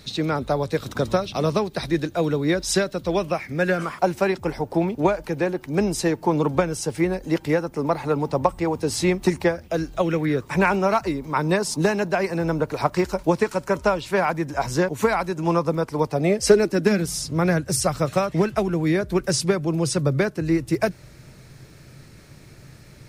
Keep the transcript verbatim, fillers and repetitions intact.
اجتماع نتاع وثيقة كرتاج على ضوء تحديد الأولويات ستتوضح ملامح الفريق الحكومي وكذلك من سيكون ربان السفينة لقيادة المرحلة المتبقية وتسييم تلك الأولويات. احنا عندنا رأي مع الناس، لا ندعي أن نملك الحقيقة. وثيقة كرتاج فيها عديد الأحزاب وفيها عديد المنظمات الوطنية، سنتدارس معناها الاستحقاقات والأولويات والأسباب والمسببات اللي تؤدي